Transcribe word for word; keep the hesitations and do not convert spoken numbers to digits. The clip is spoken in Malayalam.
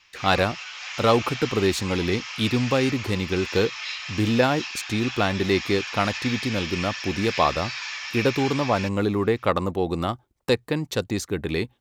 ഖാര, റൗഘട്ട് പ്രദേശങ്ങളിലെ ഇരുമ്പയിര് ഖനികൾക്ക് ഭിലായ് സ്റ്റീൽ പ്ലാന്റിലേക്ക് കണക്റ്റിവിറ്റി നൽകുന്ന പുതിയ പാത, ഇടതൂർന്ന വനങ്ങളിലൂടെ കടന്നുപോകുന്ന തെക്കൻ ഛത്തീസ്ഗഡിലെ